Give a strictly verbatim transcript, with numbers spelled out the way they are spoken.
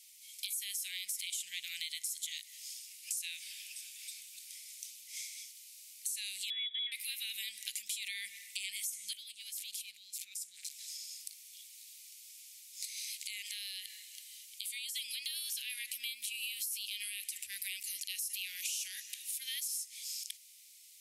It says science station right on it. It's legit. So, so yeah, microwave oven, a computer, and his little U S B cable is possible. And uh, if you're using Windows, I recommend you use the interactive program called S D R Sharp for this.